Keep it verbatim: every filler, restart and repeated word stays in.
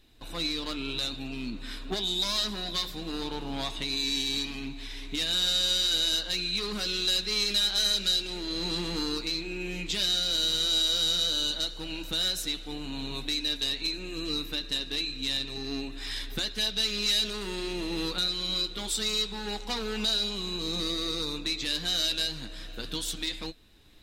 خيرا لهم والله غفور رحيم. يا أيها الذين آمنوا إن جاءكم فاسق بنبأ فتبينوا فتبينوا أن تصيبوا قوما بجهالة فتصبحوا